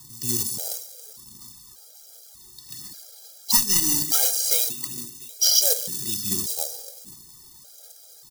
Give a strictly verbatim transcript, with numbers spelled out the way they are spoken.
Beautiful. Be beautiful.